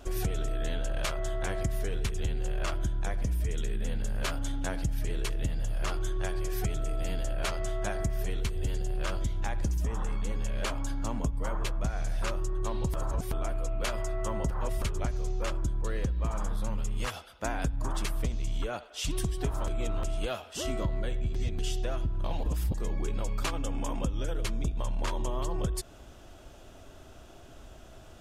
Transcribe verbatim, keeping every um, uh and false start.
Feel it in the air, I can feel it in the air, I can feel it in the air, I can feel it in the air, I can feel it in the air, I can feel it in the air, I can feel it in the air. I'ma grab her by her hair, I'ma fuck her like a bell, I'ma puff her like a bell. Red bottoms on her, yeah, buy a Gucci Fendi, yeah. She too stiff for getting her, yeah. She gon' make me get in the style. I'ma fuck her with no condom, I'ma let her meet my mama, I'ma